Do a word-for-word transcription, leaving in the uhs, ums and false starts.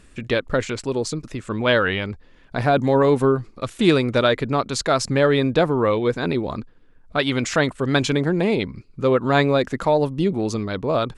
should get precious little sympathy from Larry, and I had, moreover, a feeling that I could not discuss Marion Devereux with anyone. I even shrank from mentioning her name, though it rang like the call of bugles in my blood.